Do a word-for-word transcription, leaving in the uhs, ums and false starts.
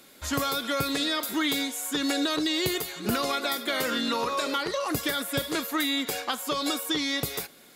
Natural girl, me a priest, see me no need no other girl, no them alone can set me free. I saw me see it.